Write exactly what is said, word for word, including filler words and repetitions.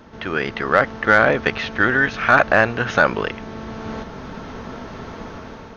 to a direct drive extruder's hot end assembly.